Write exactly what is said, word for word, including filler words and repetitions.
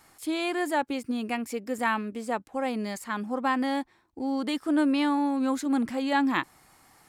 से रोजा पेजनि गांसे गोजाम बिजाब फरायनो सानह'रबानो उदैखौनो मेव मेवसो मोनखायो आंहा।